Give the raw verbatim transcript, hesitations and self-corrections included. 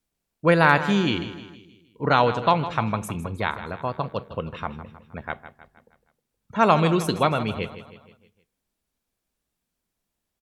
เวลาที่เราจะต้องทำบางสิ่งบางอย่างแล้วก็ต้องอดทนทำนะครับถ้าเราไม่รู้สึกว่ามันมีเหตุ